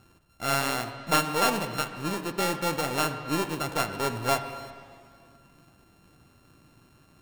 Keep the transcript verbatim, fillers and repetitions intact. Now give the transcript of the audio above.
à, bằng món chẳng hạn, ví dụ cái tên tôi là Lan, ví dụ chúng ta chẳng gồm gọn